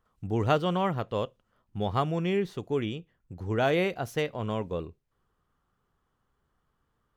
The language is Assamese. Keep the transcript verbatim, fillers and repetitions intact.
বুঢ়াজনৰ হাতত মহামুনিৰ চকৰি ঘূৰায়েই আছে অনৰ্গল